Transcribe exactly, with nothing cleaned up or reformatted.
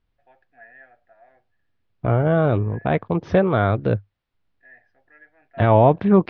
foto com ela e tal. Ah, não vai acontecer nada. É, só pra levantar É a óbvio